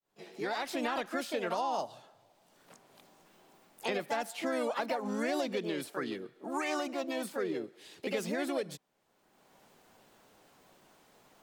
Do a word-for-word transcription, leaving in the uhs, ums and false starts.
you're actually not a Christian at all. And if that's true, I've got really good news for you. Really good news for you. Because here's what